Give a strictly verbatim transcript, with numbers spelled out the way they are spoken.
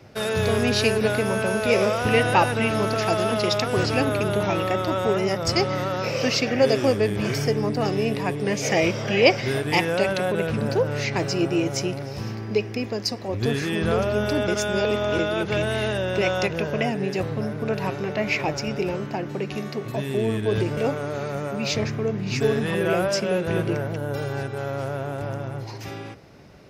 তো আমি সেগুলোকে মোটামুটি এবার ফুলের পাপড়ির মতো সাজানোর চেষ্টা করেছিলাম, কিন্তু হালকা তো পড়ে যাচ্ছে। তো সেগুলো দেখো এবার বিটসের মতো আমি ঢাকনার সাইড দিয়ে একটা একটা করে কিন্তু সাজিয়ে দিয়েছি। দেখতেই পাচ্ছ কত সুন্দর কিন্তু দেখতে এগুলোকে। তো একটা একটা করে আমি যখন পুরো ঢাকনাটায় সাজিয়ে দিলাম, তারপরে কিন্তু অপূর্ব দেখলো, বিশ্বাস করো ভীষণ ভালো লাগছিল এগুলো দেখতে।